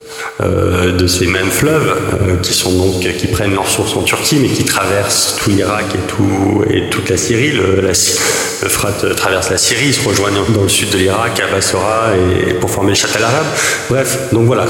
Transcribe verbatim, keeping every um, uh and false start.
euh, de ces mêmes fleuves euh, qui sont donc qui prennent leur source en Turquie, mais qui traversent tout l'Irak et tout et toute la Syrie. Le, la, L'Euphrate traverse la Syrie, ils se rejoignent dans le sud de l'Irak, à Bassora, et pour former le Châtel arabe. Bref, donc voilà,